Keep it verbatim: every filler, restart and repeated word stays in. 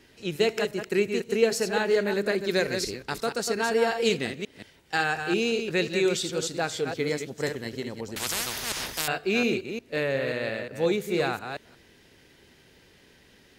Η δέκατη τρίτη, τρία σενάρια μελετάει η κυβέρνηση. Αυτά τα σενάρια είναι η βελτίωση των συντάξεων χειριάς που πρέπει να γίνει οπωσδήποτε, η βοήθεια